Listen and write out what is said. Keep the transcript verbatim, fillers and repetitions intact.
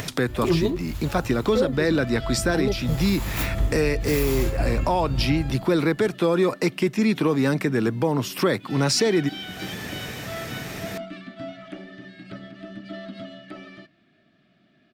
rispetto al C D. Infatti la cosa bella di acquistare i C D eh, eh, eh, oggi di quel repertorio è che ti ritrovi anche delle bonus track, una serie di